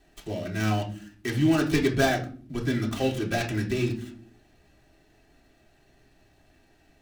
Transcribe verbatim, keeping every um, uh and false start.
Well, now, if you want to take it back within the culture back in the day,